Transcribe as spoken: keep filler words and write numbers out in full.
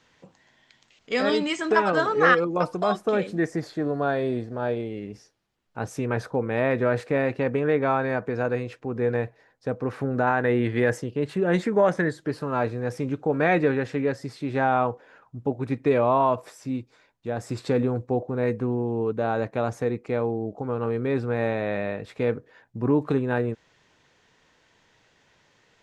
Eu no É, início não tava então, dando eu, nada, eu só gosto bastante coloquei. desse estilo mais, mais, assim, mais comédia. Eu acho que é, que é bem legal, né? Apesar da gente poder, né, se aprofundar, né, e ver, assim, que a gente, a gente gosta desses personagens, né? Assim, de comédia, eu já cheguei a assistir já um pouco de The Office, já assisti ali um pouco, né, do, da, daquela série que é o, como é o nome mesmo? É, acho que é Brooklyn Nine-Nine.